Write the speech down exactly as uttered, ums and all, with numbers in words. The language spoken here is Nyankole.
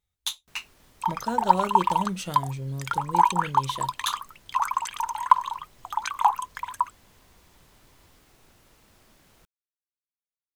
mukaaga wageittaho mushanju notunga ikumi n'ishatu.